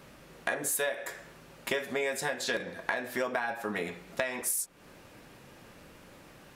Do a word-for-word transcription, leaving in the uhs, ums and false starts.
I'm sick. Give me attention and feel bad for me. Thanks.